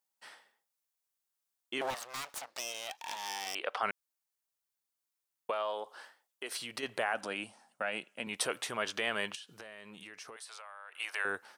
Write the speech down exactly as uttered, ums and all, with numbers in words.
It was meant to be a, a punishment. Well, if you did badly, right, and you took too much damage, then your choices are either